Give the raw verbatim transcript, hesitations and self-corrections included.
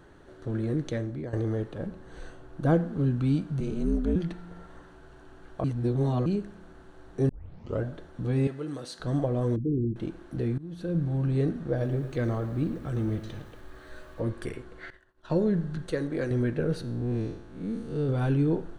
boolean can be animated. That will be the inbuilt but variable must come along with the entity. The user boolean value cannot be animated. Okay, how it can be animated is value